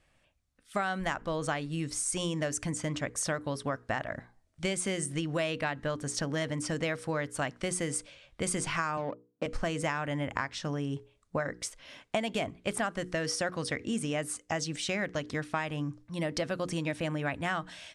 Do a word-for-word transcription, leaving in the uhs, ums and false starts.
From that bullseye, you've seen those concentric circles work better. This is the way God built us to live. And so therefore it's like, this is, this is how it plays out and it actually works. And again, it's not that those circles are easy, as, as you've shared, like you're fighting, you know, difficulty in your family right now,